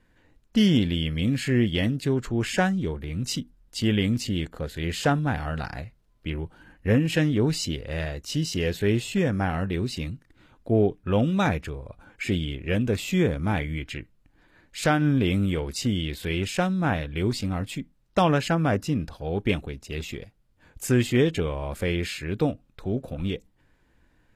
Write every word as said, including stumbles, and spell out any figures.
地理名师研究出山有灵气，其灵气可随山脉而来，比如人身有血，其血随血脉而流行，故龙脉者是以人的血脉喻之。山灵有气，随山脉流行而去，到了山脉尽头便会结血，此血者非石洞、土孔也。